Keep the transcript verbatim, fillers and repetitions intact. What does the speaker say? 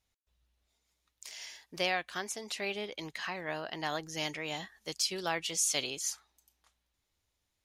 They are concentrated in Cairo and Alexandria, the two largest cities.